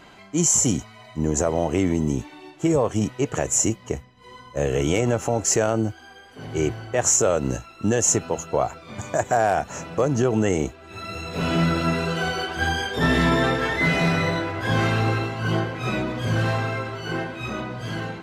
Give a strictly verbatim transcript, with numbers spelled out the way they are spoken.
Ici, nous avons réuni théorie et pratique, rien ne fonctionne et personne ne sait pourquoi. Bonne journée!